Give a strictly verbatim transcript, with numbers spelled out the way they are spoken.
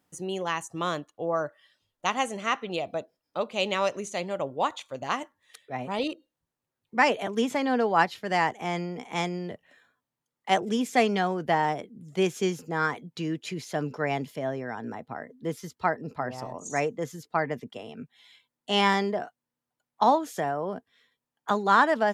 me last month, or that hasn't happened yet, but okay, now at least I know to watch for that. Right. Right? Right. At least I know to watch for that. And and at least I know that this is not due to some grand failure on my part. This is part and parcel, yes. right? This is part of the game. And also, a lot of us